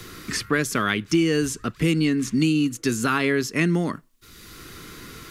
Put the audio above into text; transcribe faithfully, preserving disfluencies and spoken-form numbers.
express our ideas, opinions, needs, desires, and more.